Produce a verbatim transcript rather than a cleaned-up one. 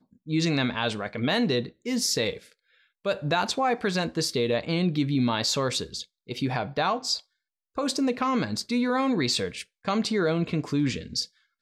Using them as recommended is safe. But that's why I present this data and give you my sources. If you have doubts, post in the comments, do your own research, come to your own conclusions.